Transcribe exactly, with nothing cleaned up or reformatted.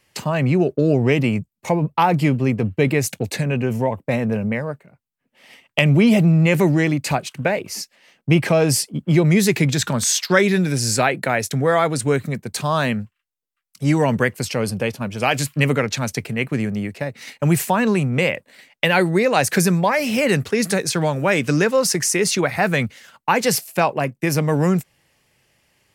time, you were already probably arguably the biggest alternative rock band in America. And we had never really touched bass because your music had just gone straight into this zeitgeist. And where I was working at the time, you were on breakfast shows and daytime shows. I just never got a chance to connect with you in the U K. And we finally met. And I realized, because in my head, and please don't take this the wrong way, the level of success you were having, I just felt like there's a maroon